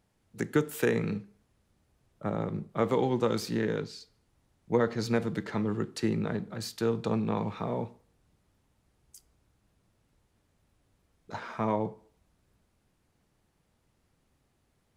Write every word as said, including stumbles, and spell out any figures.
the good thing, um, over all those years, work has never become a routine. I, I still don't know how, how